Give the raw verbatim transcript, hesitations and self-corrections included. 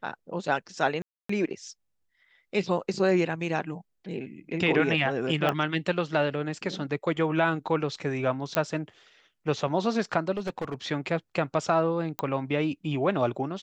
ah, o sea, que salen libres. Eso, eso debiera mirarlo el, el Qué gobierno, ironía. de Y verdad. normalmente los ladrones que son de cuello blanco, los que digamos hacen los famosos escándalos de corrupción que, ha- que han pasado en Colombia y, y bueno, algunos